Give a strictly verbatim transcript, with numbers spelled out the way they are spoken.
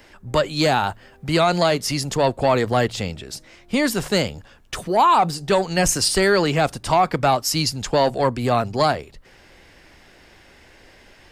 But yeah, Beyond Light Season twelve quality of light changes. Here's the thing. T W A Bs don't necessarily have to talk about Season twelve or Beyond Light.